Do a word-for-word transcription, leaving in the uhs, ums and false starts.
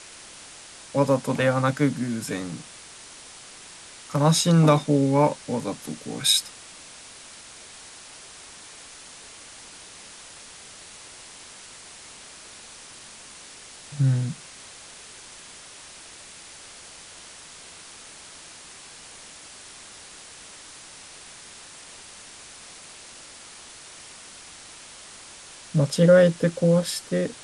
わざとではなく偶然。悲しんだ方はわざと壊した。うん。間違えて壊して